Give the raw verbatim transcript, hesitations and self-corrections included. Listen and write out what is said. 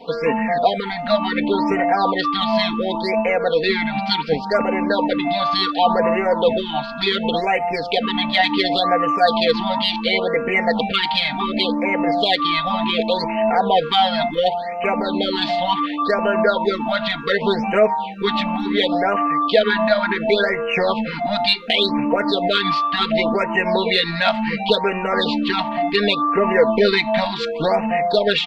I'm in the government to go to the army to still say won't get ever to hear the citizens. Government the number to go see I'm in the hear the walls. Hear the light kids, get me the jack kids, I'm in the side kids. Won't get ever to be like a black kid. Won't get ever the side kid. Won't get ever. I'm a violent wolf. Government never soft. Government know we're watching breakfast stuff. What you move your enough. Government know to be like chuff. Won't get a. Watch your money stuff. You watch your movie enough. Government know this stuff. Then they grab your Billy Ghost gruff. Government